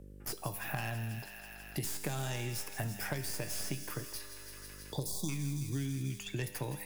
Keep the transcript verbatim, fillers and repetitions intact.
of hand, disguised and processed secret, pursue rude little